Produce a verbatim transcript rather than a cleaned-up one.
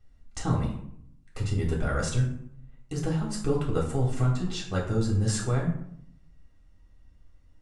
"Tell me," continued the barrister, "is the house built with a full frontage like those in this square?"